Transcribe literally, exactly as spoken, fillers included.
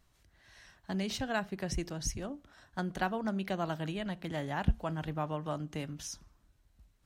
En eixa gràfica situació, entrava una mica d'alegria en aquella llar quan arribava el bon temps.